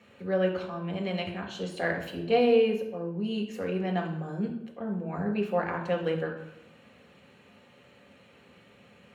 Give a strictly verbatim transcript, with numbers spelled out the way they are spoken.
really common, and it can actually start a few days or weeks or even a month or more before active labor